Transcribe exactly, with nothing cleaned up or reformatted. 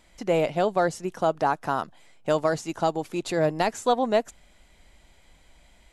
today at hill varsity club dot com. Hill Varsity Club will feature a next-level mix